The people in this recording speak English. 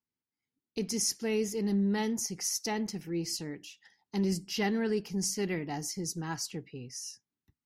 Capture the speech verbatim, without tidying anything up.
It displays an immense extent of research and is generally considered as his masterpiece.